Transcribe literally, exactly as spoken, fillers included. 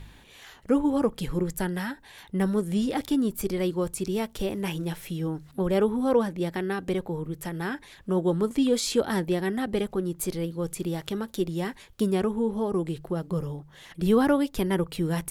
Rũhuho rũkĩhurutana na Muthii akĩnyitirĩra igoti rĩake na hinya biũ. Ũrĩa rũhuho rwathiaga na mbere kũhurutana, noguo Muthii ũcio athiaga na mbere kũnyitĩrĩra igoti rĩake makĩria nginya rũhuho rũgĩkua ngoro. Riũa rũgĩkena rũkiuga